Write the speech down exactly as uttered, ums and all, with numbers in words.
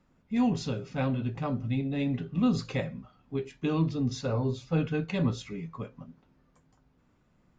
He also founded a company named Luzchem which builds and sells photochemistry equipment.